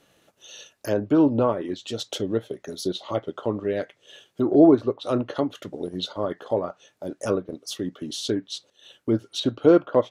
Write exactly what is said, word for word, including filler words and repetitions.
And Bill Nye is just terrific as this hypochondriac who always looks uncomfortable in his high collar and elegant three-piece suits, with superb costumes